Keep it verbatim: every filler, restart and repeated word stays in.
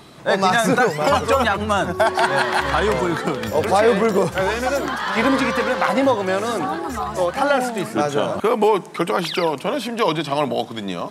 네, 그냥 적정 양만. 네, 과유불급. 어, 과유불급. 왜냐면은 기름지기 때문에 많이 먹으면은 또 탈날 수도 있어요. 맞아. 그 뭐 결정하시죠. 저는 심지어 어제 장어를 먹었거든요.